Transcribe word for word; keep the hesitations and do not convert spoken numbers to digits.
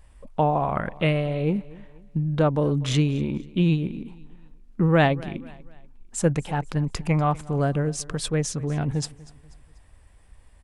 R A double G E, Raggy, said the captain, ticking off the letters persuasively on his